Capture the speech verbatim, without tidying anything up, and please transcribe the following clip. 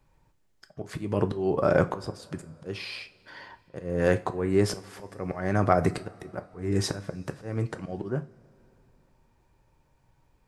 وفي برضو آه، قصص بتبقاش آه، كويسة في فترة معينة، بعد كده بتبقى كويسة، فانت فاهم انت الموضوع ده.